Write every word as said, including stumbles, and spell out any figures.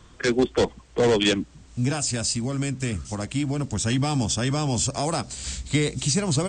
Qué gusto, todo bien. Gracias, igualmente por aquí. Bueno, pues ahí vamos, ahí vamos. Ahora, que quisiéramos saber